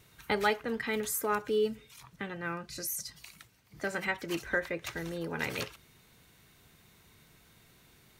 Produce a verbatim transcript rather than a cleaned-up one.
I like them kind of sloppy. I don't know, it just doesn't have to be perfect for me when I make.